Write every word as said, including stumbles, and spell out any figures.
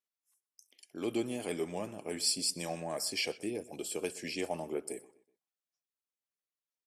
Laudonnière et Lemoine réussissent néanmoins à s'échapper avant de se réfugier en Angleterre.